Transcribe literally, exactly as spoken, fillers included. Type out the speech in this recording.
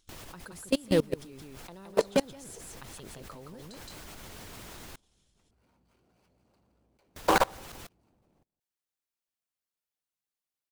I could see her with you, and I was jealous, I think they call it.